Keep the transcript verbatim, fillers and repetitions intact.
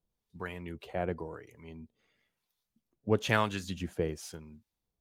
brand new category. I mean, what challenges did you face, and